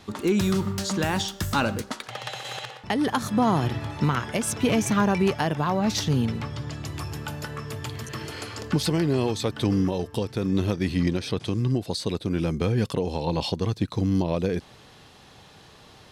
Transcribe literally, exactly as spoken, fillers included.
دوت إيه يو سلاش عربيك. الأخبار مع إس بي إس عربي أربعة وعشرين. مستمعينا أسعدتم أوقاتا. هذه نشرة مفصلة للأنباء يقرأها على حضراتكم علاء